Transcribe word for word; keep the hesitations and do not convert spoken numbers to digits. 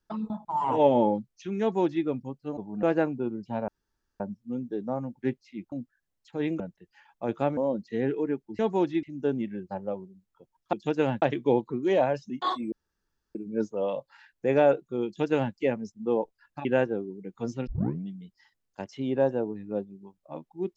어, 어, 중요보직은 보통 과장들을 잘 안 주는데 나는 그랬지. 그럼 처인한테 아, 가면 제일 어렵고 중요보직 힘든 일을 달라고 그러니까 조정하고 그거야 할 수 있지. 그러면서 내가 그 조정할게 하면서 너 일하자고 그래. 건설님이 같이 일하자고 해가지고 아 그거